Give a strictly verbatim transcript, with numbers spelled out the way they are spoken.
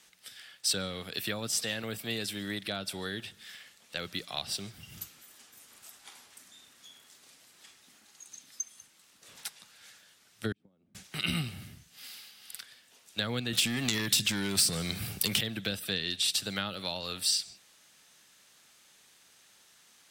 So if y'all would stand with me as we read God's word, that would be awesome. Verse one. Now when they drew near to Jerusalem and came to Bethphage, to the Mount of Olives,